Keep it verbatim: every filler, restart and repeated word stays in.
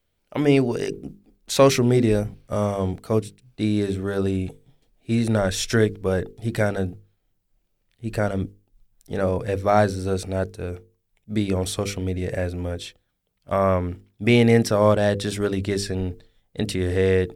I mean, social media, um, Coach D is really, he's not strict, but he kind of, he kind of, you know, advises us not to be on social media as much. Um, being into all that just really gets in into your head.